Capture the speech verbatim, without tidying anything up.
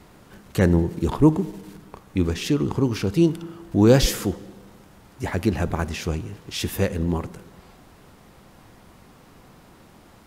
كانوا يخرجوا يبشروا، يخرجوا الشياطين ويشفوا. دي هاجي لها بعد شويه، الشفاء المرضى.